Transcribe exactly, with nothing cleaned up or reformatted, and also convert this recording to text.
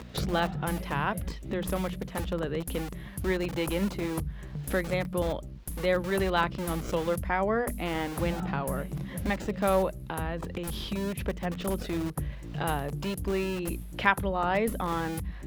left untapped. There's so much potential that they can really dig into. For example, they're really lacking on solar power and wind power. Mexico has a huge potential to uh, deeply capitalize on